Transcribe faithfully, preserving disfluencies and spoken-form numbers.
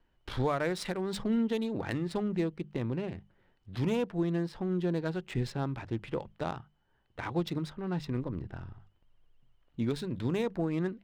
부활하여 새로운 성전이 완성되었기 때문에 눈에 보이는 성전에 가서 죄사함 받을 필요 없다라고 지금 선언하시는 겁니다. 이것은 눈에 보이는